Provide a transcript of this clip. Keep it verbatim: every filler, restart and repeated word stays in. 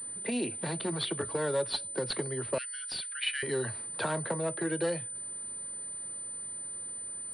P. Thank you, Mister Berclair. That's that's going to be your five minutes. Appreciate your time coming up here today.